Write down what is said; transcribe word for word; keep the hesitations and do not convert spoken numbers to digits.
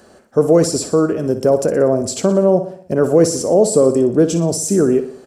Her voice is heard in the Delta Airlines terminal, and her voice is also the original Siri